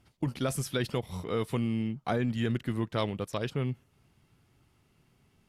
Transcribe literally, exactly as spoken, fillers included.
Und lass es vielleicht noch äh, von allen, die hier mitgewirkt haben, unterzeichnen.